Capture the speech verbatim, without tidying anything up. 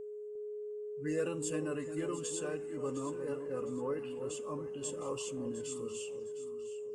Während seiner Regierungszeit übernahm er erneut das Amt des Außenministers.